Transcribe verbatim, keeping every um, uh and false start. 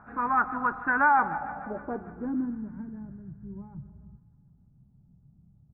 الصلاة والسلام مقدما على من سواه.